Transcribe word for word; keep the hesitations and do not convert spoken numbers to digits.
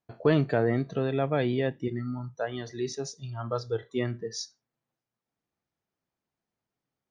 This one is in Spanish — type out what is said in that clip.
La cuenca dentro de la bahía tiene montañas lisas en ambas vertientes.